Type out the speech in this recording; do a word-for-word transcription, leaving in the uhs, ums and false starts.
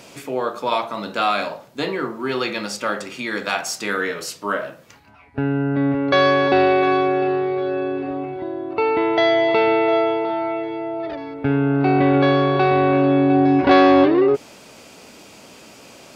four o'clock on the dial, then you're really going to start to hear that stereo spread.